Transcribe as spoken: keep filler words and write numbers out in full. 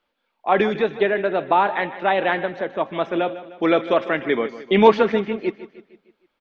Or do you just get under the bar and try random sets of muscle up, pull ups, or front levers? Emotional thinking is